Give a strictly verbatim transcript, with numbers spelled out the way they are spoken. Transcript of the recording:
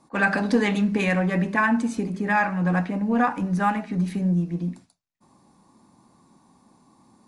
Con la caduta dell'impero gli abitanti si ritirarono dalla pianura in zone più difendibili.